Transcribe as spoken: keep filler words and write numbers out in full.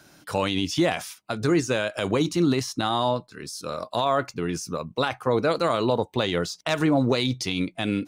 coin E T F. Uh, there is a, a waiting list now. There is uh, ARK, there is uh, BlackRock. There, there are a lot of players, everyone waiting. And